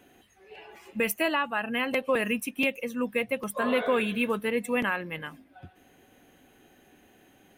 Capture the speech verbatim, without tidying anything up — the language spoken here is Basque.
Bestela, barnealdeko herri txikiek ez lukete kostaldeko hiri boteretsuen ahalmena.